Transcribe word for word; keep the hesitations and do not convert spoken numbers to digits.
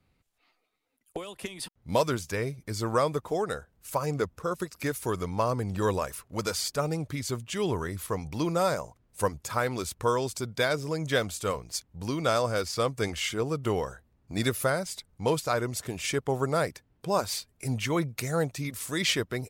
Oil Kings. Mother's Day is around the corner. Find the perfect gift for the mom in your life with a stunning piece of jewelry from Blue Nile. From timeless pearls to dazzling gemstones, Blue Nile has something she'll adore. Need it fast? Most items can ship overnight. Plus, enjoy guaranteed free shipping